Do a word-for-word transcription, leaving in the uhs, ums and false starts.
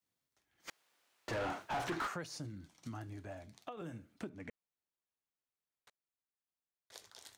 To have to christen my new bag, other than putting the